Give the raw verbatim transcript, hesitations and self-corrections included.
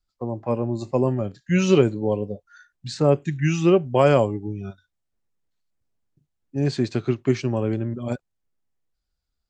falan paramızı falan verdik. yüz liraydı bu arada. Bir saatlik yüz lira bayağı uygun yani. Neyse işte kırk beş numara benim bir